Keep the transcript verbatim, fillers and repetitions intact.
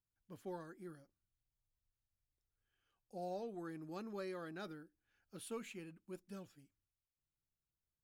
before our era. All were in one way or another associated with Delphi.